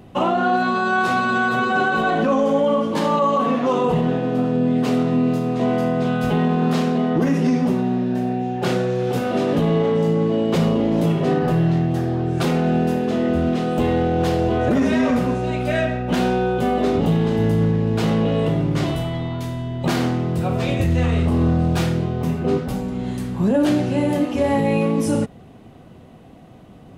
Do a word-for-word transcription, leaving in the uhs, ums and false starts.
What a wicked game to